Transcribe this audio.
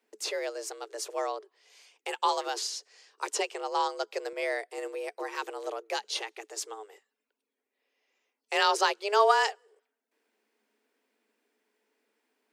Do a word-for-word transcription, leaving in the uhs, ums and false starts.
materialism of this world. And all of us are taking a long look in the mirror, and we, we're having a little gut check at this moment. And I was like, you know what?